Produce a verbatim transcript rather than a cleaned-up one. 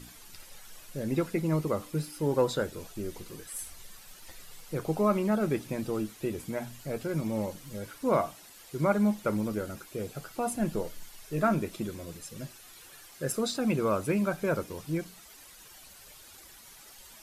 魅力的な音が複層がおしゃれということです。ここは見習うべき点と言っていいですね。というのも、服は生まれ持ったものではなくて ひゃくパーセント 選んで着るものですよね。そうした意味では全員がフェアだという